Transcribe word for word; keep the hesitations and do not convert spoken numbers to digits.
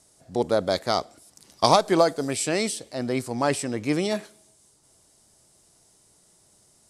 brought that back up. I hope you like the machines and the information they're giving you.